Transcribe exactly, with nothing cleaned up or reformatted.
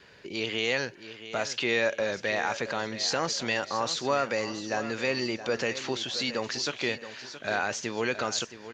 est réelle parce que euh, ben elle fait quand même du sens, mais en soi ben la nouvelle est peut-être fausse aussi. Donc c'est sûr que euh, à ce niveau-là, quand tu